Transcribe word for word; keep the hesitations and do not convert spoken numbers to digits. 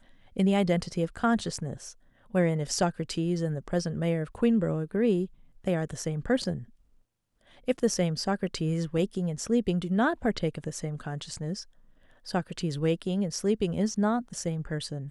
in the identity of consciousness, wherein if Socrates and the present mayor of Queenborough agree, they are the same person. If the same Socrates waking and sleeping do not partake of the same consciousness, Socrates waking and sleeping is not the same person,